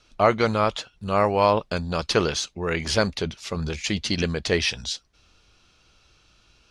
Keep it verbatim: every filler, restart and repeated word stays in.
Argonaut, Narwhal and Nautilus were exempted from the treaty limitations.